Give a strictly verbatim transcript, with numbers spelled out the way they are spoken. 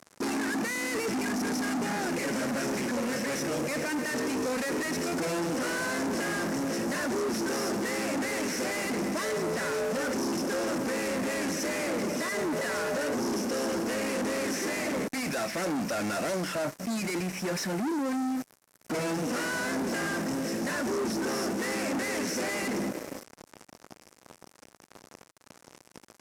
¡Qué delicioso sabor! ¡Qué fantástico refresco! ¡Qué fantástico refresco! Con Fanta, da gusto beberse. Fanta, da gusto beberse. Fanta, da gusto beberse. Pida Fanta naranja y delicioso limón. Con Fanta, da gusto beberse.